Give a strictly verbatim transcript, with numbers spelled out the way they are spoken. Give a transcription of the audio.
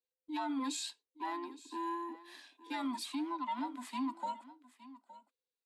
yanlış. Yani e, yanlış film olur ama bu filmi korku.